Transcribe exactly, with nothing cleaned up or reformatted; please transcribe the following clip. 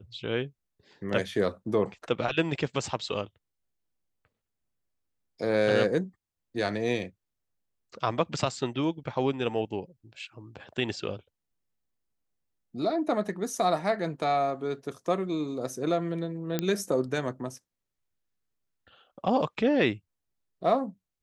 شوي. ماشي يلا دور. طب علمني كيف بسحب سؤال. آه انت يعني ايه؟ عم بكبس على الصندوق بحولني لموضوع، مش عم بيعطيني سؤال. لا انت ما تكبسش على حاجة، انت بتختار الأسئلة من من الليستة قدامك مثلا. اه اوكي. اه